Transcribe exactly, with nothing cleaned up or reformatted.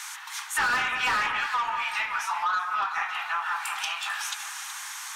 So I, yeah, I knew what we did was a lot of book. I didn't know how many pages.